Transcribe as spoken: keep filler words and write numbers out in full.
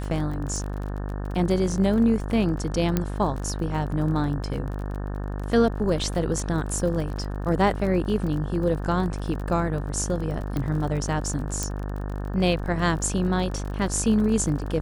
failings, and it is no new thing to damn the faults we have no mind to. Philip wished that it was not so late, or that very evening he would have gone to keep guard over Sylvia in her mother's absence. Nay, perhaps he might have seen reason to give